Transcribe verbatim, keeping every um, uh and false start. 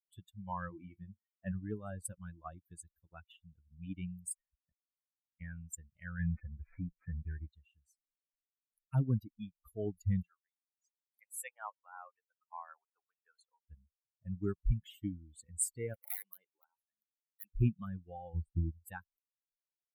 to tomorrow even, and realize that my life is a collection of meetings, hands and errands and receipts and dirty dishes. I want to eat cold tangerines and sing out loud in the car with the windows open and wear pink shoes and stay up all night laughing and paint my walls the exact